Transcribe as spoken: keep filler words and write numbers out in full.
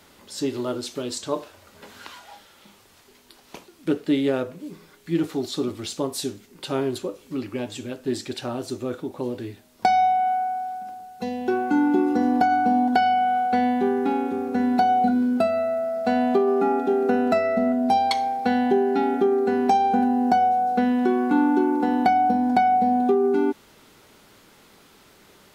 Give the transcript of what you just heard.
see the lattice brace top. But the uh, beautiful sort of responsive tones, what really grabs you about these guitars, the vocal quality.